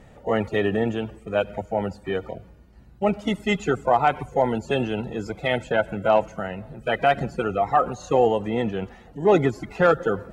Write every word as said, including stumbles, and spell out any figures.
orientated engine for that performance vehicle. One key feature for a high-performance engine is the camshaft and valve train. In fact, I consider the heart and soul of the engine. It really gives the character